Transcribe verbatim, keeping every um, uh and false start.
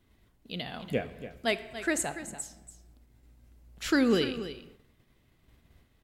You know? Yeah, yeah. Like, like Chris Evans. Chris Evans. Truly. Truly.